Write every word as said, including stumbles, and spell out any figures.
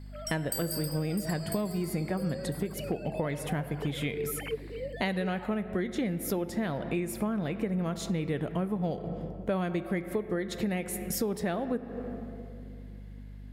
and that Leslie Williams had twelve years in government to fix Port Macquarie's traffic issues. And an iconic bridge in Sawtell is finally getting a much-needed overhaul. Boambi Creek Footbridge connects Sawtell with